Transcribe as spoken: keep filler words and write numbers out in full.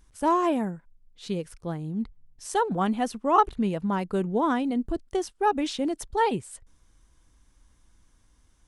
"Sire," she exclaimed, "someone has robbed me of my good wine and put this rubbish in its place."